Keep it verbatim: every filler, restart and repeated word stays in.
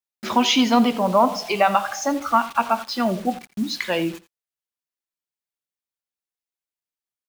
Franchise indépendante et la marque Sentra appartient au groupe Musgrave.